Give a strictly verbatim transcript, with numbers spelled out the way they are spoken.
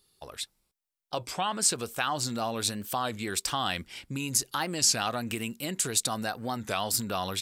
dollars. A promise of one thousand dollars in five years' time means I miss out on getting interest on that one thousand dollars